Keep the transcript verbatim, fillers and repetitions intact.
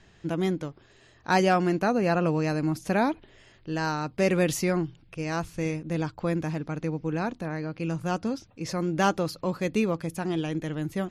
ayuntamiento haya aumentado, y ahora lo voy a demostrar, la perversión que hace de las cuentas el Partido Popular. Traigo aquí los datos, y son datos objetivos que están en la intervención